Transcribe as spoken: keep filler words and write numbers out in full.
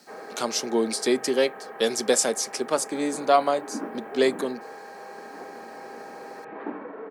kam schon Golden State direkt. Wären sie besser als die Clippers gewesen damals mit Blake und